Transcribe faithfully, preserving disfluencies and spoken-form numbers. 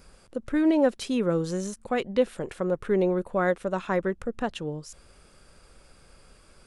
The pruning of tea roses is quite different from the pruning required for the hybrid perpetuals.